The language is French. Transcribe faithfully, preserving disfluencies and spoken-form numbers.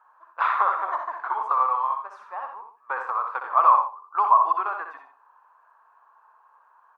Comment ça va, Laura? Bah super, et vous? Bah ça va très bien. Alors, Laura, au-delà d'être une...